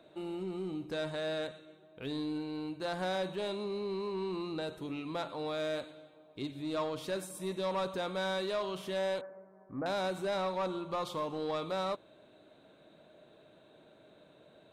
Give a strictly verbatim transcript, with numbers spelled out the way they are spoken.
المنتهى عندها جنة المأوى إذ يغشى السدرة ما يغشى ما زاغ البصر وما